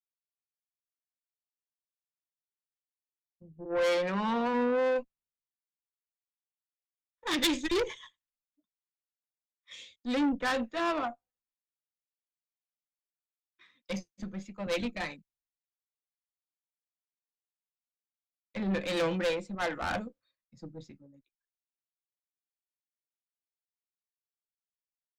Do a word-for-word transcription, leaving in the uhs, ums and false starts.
Bueno, ¿a que sí? Le encantaba. Es súper psicodélica, ¿eh? El, el hombre ese malvado es súper psicodélico.